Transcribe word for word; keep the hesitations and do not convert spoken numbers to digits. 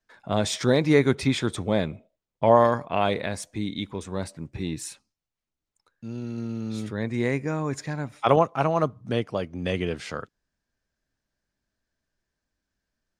Uh, Strand Diego t-shirts when? R I S P equals rest in peace. Mm, Strand Diego, it's kind of... I don't want I don't want to make like negative shirts.